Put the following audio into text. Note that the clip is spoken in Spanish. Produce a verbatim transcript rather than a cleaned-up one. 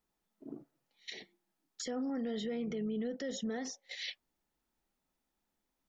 Son unos veinte minutos más